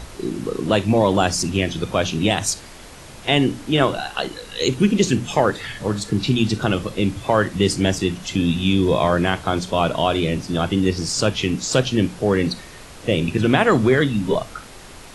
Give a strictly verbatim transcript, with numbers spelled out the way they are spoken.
like more or less he answered the question, yes. And, you know, if we could just impart or just continue to kind of impart this message to you, our NatCon Squad audience, you know, I think this is such an, such an important thing, because no matter where you look,